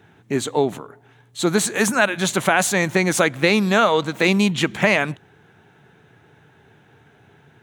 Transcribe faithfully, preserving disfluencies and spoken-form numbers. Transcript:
is over. So this isn't that just a fascinating thing? It's like they know that they need Japan